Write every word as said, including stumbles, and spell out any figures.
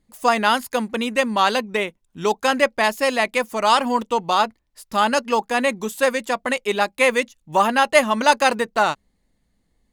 Finance company ਦੇ ਮਾਲਕ ਦੇ ਲੋਕਾਂ ਦੇ ਪੈਸੇ ਲੈ ਕੇ ਫਰਾਰ ਹੋਣ ਤੋਂ ਬਾਅਦ ਸਥਾਨਕ ਲੋਕਾਂ ਨੇ ਗੁੱਸੇ ਵਿੱਚ ਆਪਣੇ ਇਲਾਕੇ ਵਿੱਚ ਵਾਹਨਾਂ 'ਤੇ ਹਮਲਾ ਕਰ ਦਿੱਤਾ।